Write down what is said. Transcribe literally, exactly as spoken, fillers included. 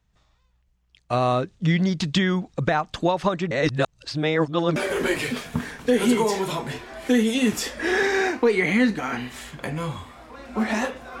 Uh, you need to do about twelve hundred. Mayor Willem. I'm gonna make it. The heat. What's going on without me? The heat. Wait, your hair's gone. I know. What happened?